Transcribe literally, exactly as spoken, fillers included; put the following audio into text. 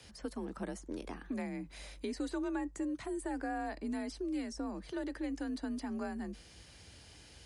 소송을 걸었습니다. 네, 이 소송을 맡은 판사가 이날 심리에서 힐러리 클린턴 전 장관한